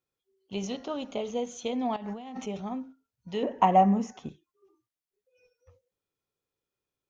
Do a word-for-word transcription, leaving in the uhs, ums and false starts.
Les autorités alsaciennes ont alloué un terrain de à la mosquée.